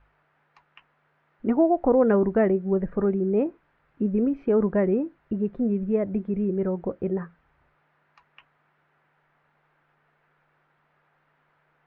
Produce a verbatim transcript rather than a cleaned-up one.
Nĩ gũgũkorwo na ũrugarĩ guothe bũrũri-inĩ, ithimi cia ũrugarĩ igĩkinyĩria digirii mĩrongo ĩna.